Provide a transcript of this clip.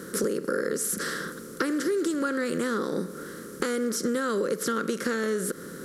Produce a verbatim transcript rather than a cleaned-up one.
flavors. I'm drinking one right now. And no, it's not because